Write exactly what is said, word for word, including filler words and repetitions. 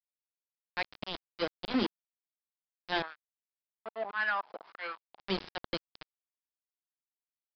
I can't feel anything. Um, oh, I know.